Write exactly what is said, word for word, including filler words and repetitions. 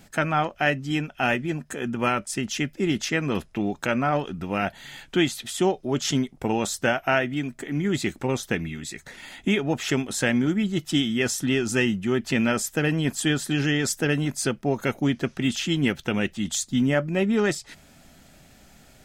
канал один, а Винг двадцать четыре Channel два, канал два. То есть все очень просто, а Wink Music просто Music. И, в общем, сами увидите, если зайдете на страницу, если же страница по какой-то причине автоматически не обновилась,